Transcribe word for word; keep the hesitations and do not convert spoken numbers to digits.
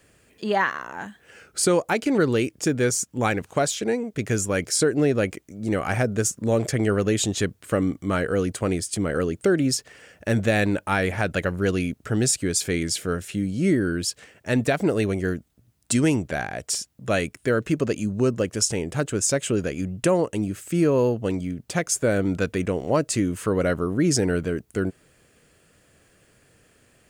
Yeah. So I can relate to this line of questioning because, like, certainly, like, you know, I had this long tenure relationship from my early twenties to my early thirties. And then I had like a really promiscuous phase for a few years. And definitely when you're doing that, like, there are people that you would like to stay in touch with sexually that you don't. And you feel when you text them that they don't want to for whatever reason, or they're they're